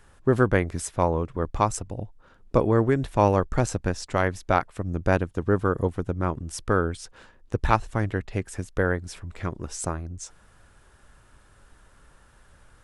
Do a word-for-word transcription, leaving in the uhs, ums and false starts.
Riverbank is followed where possible, but where windfall or precipice drives back from the bed of the river over the mountain spurs, the pathfinder takes his bearings from countless signs.